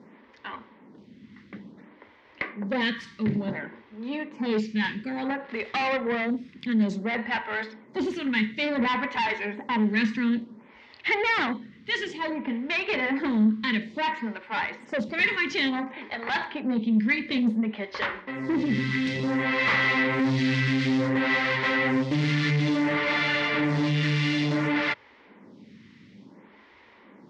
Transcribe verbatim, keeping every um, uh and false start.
Oh. That's a winner. You taste that garlic, the olive oil, and those red peppers. This is one of my favorite appetizers at a restaurant. And now, this is how you can make it at home at a fraction of the price. Subscribe to my channel, and let's keep making great things in the kitchen.